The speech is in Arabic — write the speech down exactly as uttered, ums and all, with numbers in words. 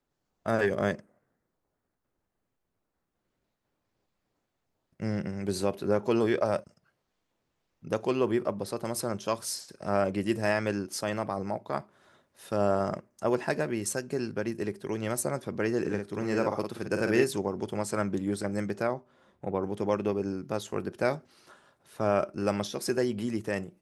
ايوه ايوه. امم بالظبط، ده كله بيبقى ده كله بيبقى ببساطة مثلا شخص آه، جديد هيعمل ساين اب على الموقع. فأول حاجة بيسجل بريد إلكتروني مثلا، فالبريد الإلكتروني ده بحطه في الداتابيز وبربطه مثلا باليوزر نيم بتاعه، وبربطه برضه بالباسورد بتاعه. فلما الشخص ده يجي لي تاني